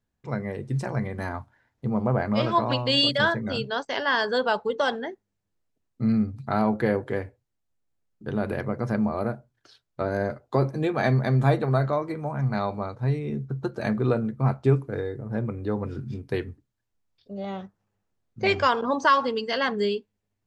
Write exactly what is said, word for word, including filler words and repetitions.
là ngày chính xác là ngày nào, nhưng mà mấy bạn nói Cái là hôm mình có có đi thời đó gian thì đó. nó sẽ là rơi vào cuối tuần đấy. Ừ. À, ok ok, vậy là đẹp và có thể mở đó. Ờ, có nếu mà em em thấy trong đó có cái món ăn nào mà thấy thích thích thì em cứ lên kế hoạch trước rồi có thể mình vô mình, mình tìm. Dạ. Thế Ừ. còn hôm sau thì mình sẽ làm gì?